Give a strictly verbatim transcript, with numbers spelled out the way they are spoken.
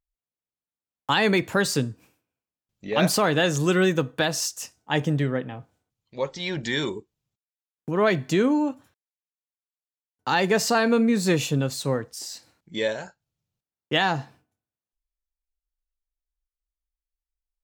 I am a person. Yeah. I'm sorry, that is literally the best I can do right now. What do you do? What do I do? I guess I'm a musician of sorts. Yeah? Yeah.